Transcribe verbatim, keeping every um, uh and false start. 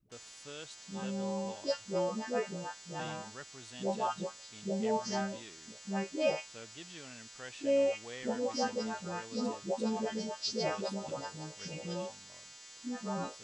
the first level lot being represented in every view. So it gives you an impression of where everything is relative to the first level resolution lot. So